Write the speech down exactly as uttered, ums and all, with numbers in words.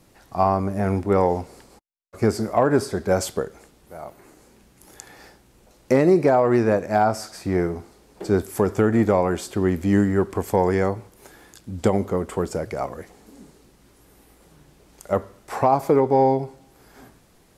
um, and will, because artists are desperate about. Any gallery that asks you to, for thirty dollars to review your portfolio, don't go towards that gallery. A profitable